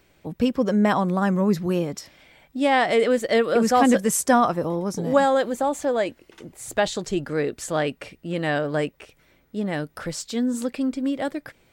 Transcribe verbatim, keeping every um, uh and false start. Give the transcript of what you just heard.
Well, people that met online were always weird. Yeah, it was. It was, it was also, kind of the start of it all, wasn't it? Well, it was also like specialty groups, like you know, like you know, Christians looking to meet other.